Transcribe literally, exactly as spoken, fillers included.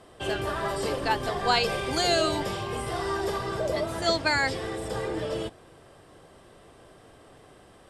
We've got the white, blue, and silver.